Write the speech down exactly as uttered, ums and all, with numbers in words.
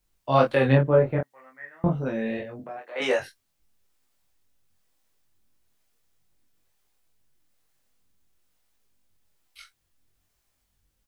O tener, por ejemplo, por lo menos de un paracaídas.